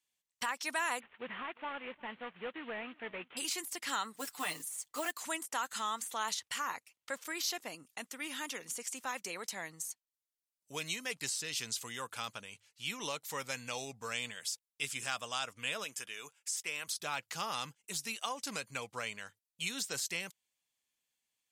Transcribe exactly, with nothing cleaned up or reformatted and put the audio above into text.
Pack your bags with high-quality essentials you'll be wearing for vacations to come with Quince. Go to quince.com slash pack for free shipping and three sixty-five day returns. When you make decisions for your company, you look for the no-brainers. If you have a lot of mailing to do, Stamps dot com is the ultimate no-brainer. Use the Stamps